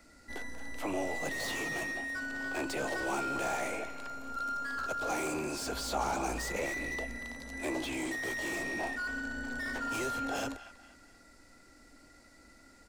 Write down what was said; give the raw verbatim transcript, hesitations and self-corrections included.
from all that is human, until one day the plains of silence end and you begin. You've purpose.